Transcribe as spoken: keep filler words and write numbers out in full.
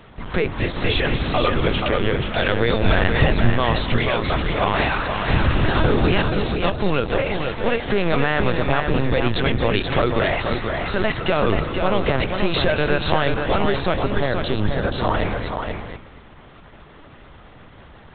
Quick decisions are the struggle, and a real man has mastery over fire. No, we have to stop all of this. What if being a man was about being ready to embody progress? So let's go. One organic t-shirt at a time, one recycled pair of jeans at a time.